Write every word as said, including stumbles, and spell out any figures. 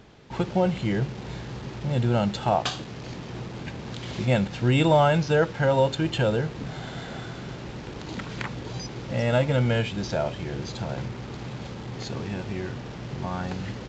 quick one here. I'm going to do it on top. Again, three lines there parallel to each other. And I'm going to measure this out here this time. So we have here line